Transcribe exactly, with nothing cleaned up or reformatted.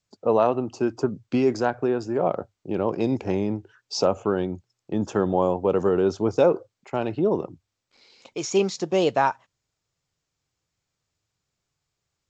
allow them to to be exactly as they are, you know, in pain, suffering, in turmoil, whatever it is, without trying to heal them. It seems to be that